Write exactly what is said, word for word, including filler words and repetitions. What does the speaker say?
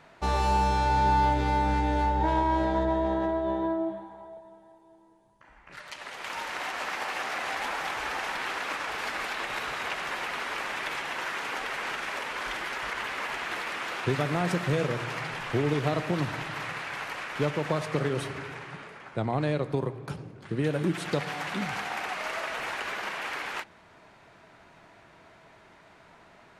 Hyvät naiset herrat, huuliharpun Jako Pastorius. Tämä on Eero Turkka. Ja vielä yksi tap...